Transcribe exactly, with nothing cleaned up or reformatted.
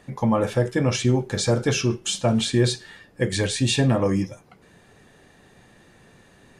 com a l'efecte nociu que certes substàncies exerceixen a l'oïda.